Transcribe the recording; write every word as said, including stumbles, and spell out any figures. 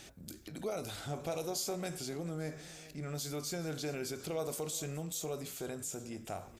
Guarda, paradossalmente secondo me in una situazione del genere si è trovata forse non solo la differenza di età,